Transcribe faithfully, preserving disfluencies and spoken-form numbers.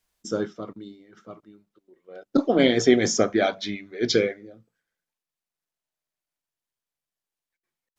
e farmi, e farmi un tour. Tu come sei messo a viaggi invece, Emiliano?